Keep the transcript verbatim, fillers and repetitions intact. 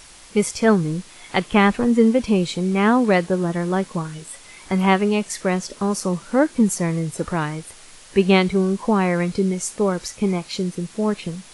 Miss Tilney, at Catherine's invitation, now read the letter likewise, and having expressed also her concern and surprise, began to inquire into Miss Thorpe's connections and fortune.